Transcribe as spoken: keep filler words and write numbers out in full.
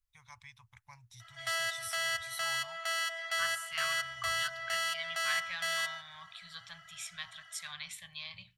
Io ho capito per quanti turisti ci, si- ci sono. Ah sì, hanno combinato casini, mi pare che hanno chiuso tantissime attrazioni ai stranieri.